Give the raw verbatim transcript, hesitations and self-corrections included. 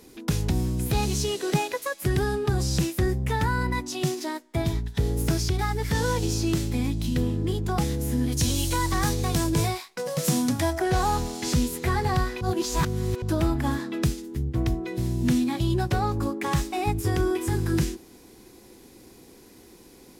整理しぐれが包む静かな神社ってそう知らぬふりして君とすれ違ったよね。通学路静かな帯車とか未来のどこかへ続く